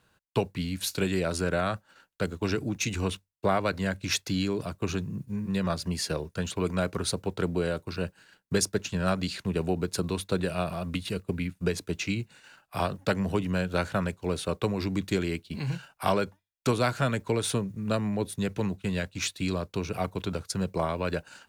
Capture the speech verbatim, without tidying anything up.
topí v strede jazera, tak akože učiť ho plávať nejaký štýl, akože nemá zmysel. Ten človek najprv sa potrebuje akože bezpečne nadýchnúť a vôbec sa dostať a, a byť akoby v bezpečí a tak mu hodíme záchranné koleso a to môžu byť tie lieky. Mm-hmm. Ale to záchranné koleso nám moc neponúkne nejaký štýl a to, že ako teda chceme plávať a